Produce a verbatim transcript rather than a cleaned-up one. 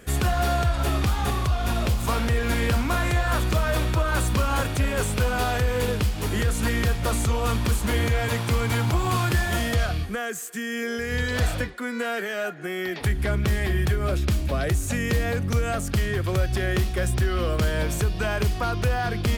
Фамилия моя в твоем паспорте стоит. Если это сон, пусть меня никто не будет. Я на стиле, такой нарядный. Ты ко мне идешь, твои сияют глазки, платья и костюмы, все дарят подарки